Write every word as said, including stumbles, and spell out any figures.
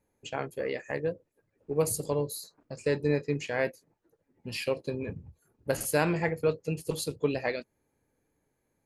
مش هعمل فيه اي حاجه وبس خلاص، هتلاقي الدنيا تمشي عادي. مش شرط ان، بس اهم حاجه في الوقت انت تفصل كل حاجه.